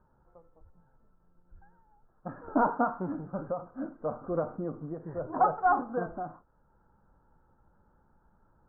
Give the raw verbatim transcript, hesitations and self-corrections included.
to, to akurat nie uwierzę. Naprawdę.